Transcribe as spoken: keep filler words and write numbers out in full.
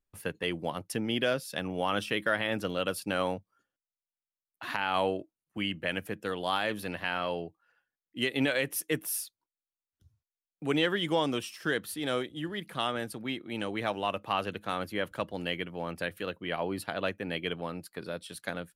that they want to meet us and want to shake our hands and let us know how we benefit their lives and how, you know, it's, it's, whenever you go on those trips, you know, you read comments. We, you know, we have a lot of positive comments. You have a couple negative ones. I feel like we always highlight the negative ones because that's just kind of